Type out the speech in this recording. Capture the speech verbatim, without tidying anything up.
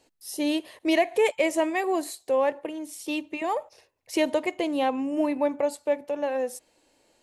Sí, mira que esa me gustó al principio. Siento que tenía muy buen prospecto las